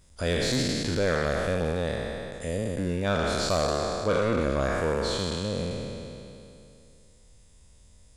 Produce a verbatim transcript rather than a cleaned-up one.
I have ceased to bear my and being out of society, what only my force.